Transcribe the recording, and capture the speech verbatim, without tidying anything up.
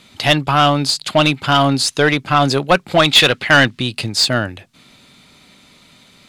ten pounds, twenty pounds, thirty pounds? At what point should a parent be concerned?